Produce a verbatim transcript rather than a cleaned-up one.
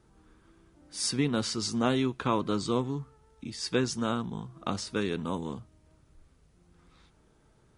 Svi nas znaju kao da zovu i sve znamo, a sve je novo.